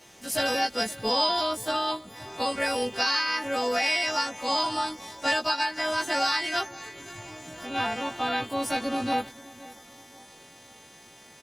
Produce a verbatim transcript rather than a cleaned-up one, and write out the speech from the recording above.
Tú se lo di a tu esposo, compré un carro, beban, coman, pero pagar deuda hace válido. Claro, pagar cosas que uno no